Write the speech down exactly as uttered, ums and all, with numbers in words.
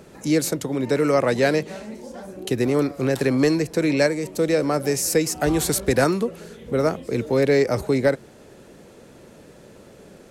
y el Centro Comunitario Los Arrayanes, que tenía una tremenda historia y larga historia de más de seis años esperando, ¿verdad?, el poder adjudicar